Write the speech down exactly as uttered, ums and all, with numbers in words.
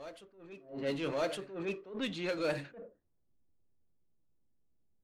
Hot eu tô ouvindo, Red Hot eu tô ouvindo todo dia agora.